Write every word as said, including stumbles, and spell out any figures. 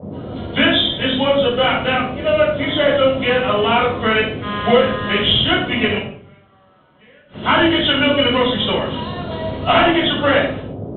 This is what it's about. Now, you know what? These guys don't get a lot of credit for it. They should be getting. How do you get your milk in the grocery store? How do you get your bread?